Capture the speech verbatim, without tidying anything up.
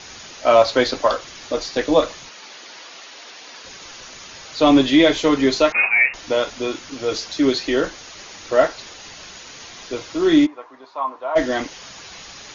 uh, space apart. Let's take a look. So on the G, I showed you a second that the this two is here, correct? The three, like we just saw in the diagram,